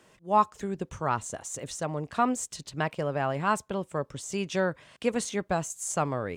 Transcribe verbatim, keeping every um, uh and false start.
Walk through the process. If someone comes to Temecula Valley Hospital for a procedure, give us your best summary.